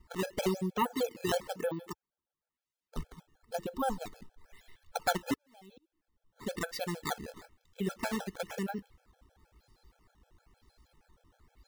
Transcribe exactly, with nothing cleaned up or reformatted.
el empate de esta pregunta. La que puedan ver. A partir de ahí se tracciona el tablet y los padres se traccionan